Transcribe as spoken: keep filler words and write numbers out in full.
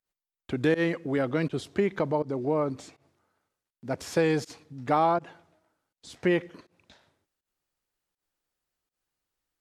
Today we are going to speak about the words that says, God speak